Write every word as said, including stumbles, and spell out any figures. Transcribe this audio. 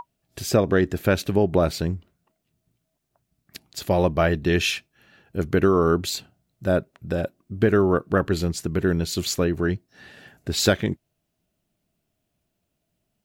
to celebrate the festival blessing. It's followed by a dish of bitter herbs. That that bitter re- represents the bitterness of slavery. The second